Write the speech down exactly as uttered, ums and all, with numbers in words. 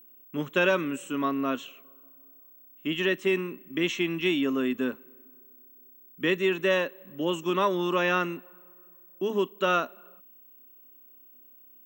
Muhterem Müslümanlar, hicretin beşinci yılıydı. Bedir'de bozguna uğrayan, Uhud'da